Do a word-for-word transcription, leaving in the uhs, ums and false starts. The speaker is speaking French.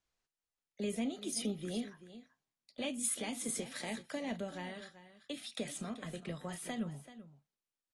Les années qui suivirent, Ladislas et ses frères collaborèrent efficacement avec le roi Salomon.